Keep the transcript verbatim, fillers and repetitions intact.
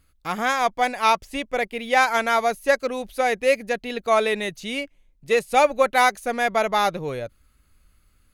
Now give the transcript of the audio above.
अहाँ अपन आपसी प्रक्रिया अनावश्यक रूपसँ एतेक जटिल कऽ लेने छी जे सभ गोटाक समय बर्बाद होयत।